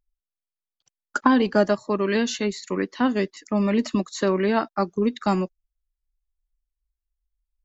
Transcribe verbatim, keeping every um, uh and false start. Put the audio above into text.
კარი გადახურულია შეისრული თაღით, რომელიც მოქცეულია აგურით გამოყოფილ კედლებზე.